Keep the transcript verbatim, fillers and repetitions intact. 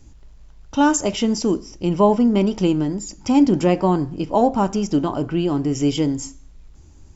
class action suits involving many claimants tend to drag on if all parties do not agree on decisions